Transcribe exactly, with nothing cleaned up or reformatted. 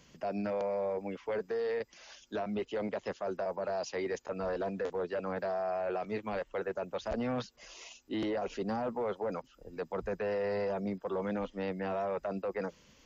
dando muy fuerte. La ambición que hace falta para seguir estando adelante pues ya no era la misma después de tantos años, y al final pues bueno, el deporte te, a mí por lo menos me, me ha dado tanto que no